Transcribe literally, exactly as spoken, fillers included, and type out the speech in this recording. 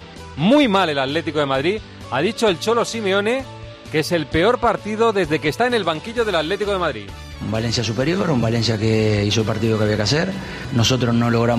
Muy mal el Atlético de Madrid. Ha dicho el Cholo Simeone que es el peor partido desde que está en el banquillo del Atlético de Madrid. Un Valencia superior, un Valencia que hizo el partido que había que hacer. Nosotros no logramos